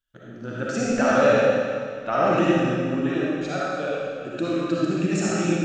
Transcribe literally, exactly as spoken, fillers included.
ل لابسين تعبان، تعبان جدًا ول ومش عارف ت تاخدين كده ساعتين